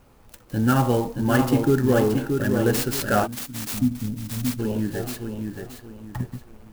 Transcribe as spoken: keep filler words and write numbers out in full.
The novel The Mighty Good Road by Melissa Scott will use it.